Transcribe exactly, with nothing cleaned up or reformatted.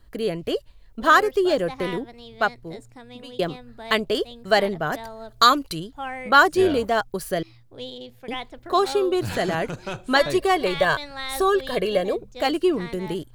భాక్రీ అంటే భారతీయ రొట్టెలు, పప్పు, బియ్యం అంటే వరన్ భాత్, ఆమ్టి, భాజీ లేదా ఉసల్, కోషిమ్బీర్ సలాడ్, మజ్జిగ లేదా సోల్ కఢిలను కలిగి ఉంటుంది.